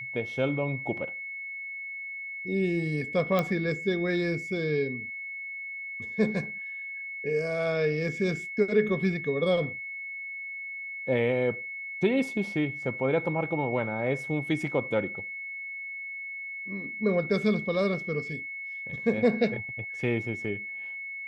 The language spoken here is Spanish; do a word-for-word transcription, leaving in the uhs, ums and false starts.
de Sheldon Cooper. Y está fácil, este güey es, eh, eh, ay, ese es teórico físico, ¿verdad? Eh, sí, sí, sí, se podría tomar como buena. Es un físico teórico. Mm, Me volteé a hacer las palabras, pero sí. Eh, eh, eh, sí, sí, sí.